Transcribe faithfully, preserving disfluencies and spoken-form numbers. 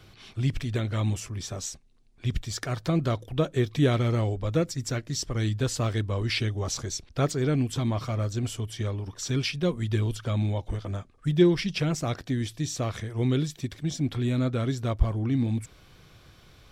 ლიფტიდან გამოსვლისას. ლიფტის კართან დაყუდა ერთი არარაობა და წიწაკის სპრეი და საღებავი შეგვასხეს. დაწერა ნუცა მახარაძემ სოციალურ ქსელში და ვიდეოც გამოაქვეყნა. ვიდეოში ჩანს აქტივისტის სახე, რომელიც თითქმის მთლიანად არის დაფარული მომწვანო